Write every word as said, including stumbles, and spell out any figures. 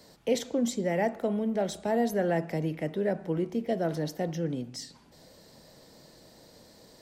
És considerat com un dels pares de la caricatura política dels Estats Units.